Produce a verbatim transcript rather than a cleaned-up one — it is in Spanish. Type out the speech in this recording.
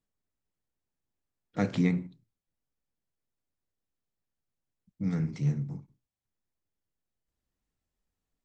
¿A quién? No entiendo.